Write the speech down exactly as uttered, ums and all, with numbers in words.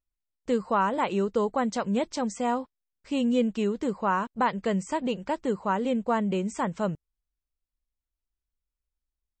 Từ khóa là yếu tố quan trọng nhất trong ét e o. Khi nghiên cứu từ khóa, bạn cần xác định các từ khóa liên quan đến sản phẩm.